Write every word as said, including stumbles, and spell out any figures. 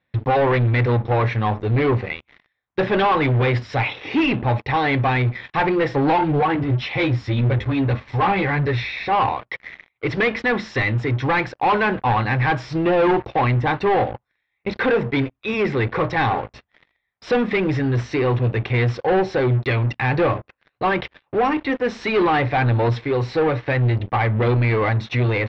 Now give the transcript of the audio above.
boring middle portion of the movie. The finale wastes a heap of time by having this long-winded chase scene between the Friar and the shark. It makes no sense, it drags on and on and has no point at all. It could have been easily cut out. Some things in the seals with the kiss also don't add up. Like, why do the sea life animals feel so offended by Romeo and Juliet